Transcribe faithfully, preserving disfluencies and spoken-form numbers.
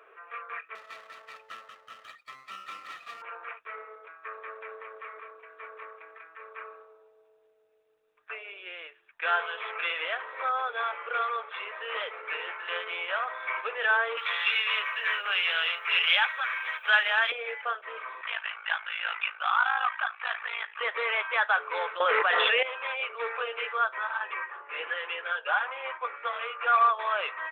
Скажешь привет, но она промолчит, ведь ты для нее вымирающий вид. В ее интересах солярий, понты, все блестят ее гитара, рок-концертные цветы, ведь это куклы с большими и глупыми глазами, длинными ногами и пустой головой.